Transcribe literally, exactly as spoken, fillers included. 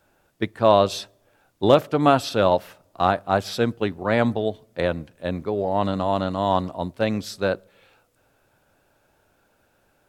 because left to myself, I, I simply ramble and, and go on and on and on on things that